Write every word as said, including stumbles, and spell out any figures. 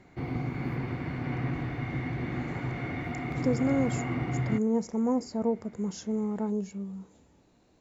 ты знаешь что у меня сломался ропот машину оранжевую